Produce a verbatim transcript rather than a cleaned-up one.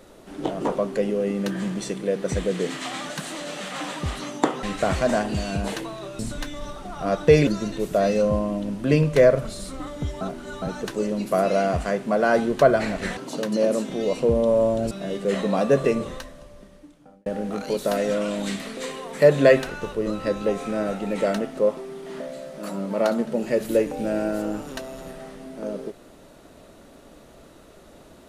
uh, kapag kayo ay nagbibisikleta sa gabi, kita ka na na uh, tail din po tayong blinker. Uh, ito po yung para kahit malayo pa lang. So meron po akong uh, ikaw dumadating. Uh, meron din po tayong headlight. Ito po yung headlight na ginagamit ko. Uh, marami pong headlight na uh,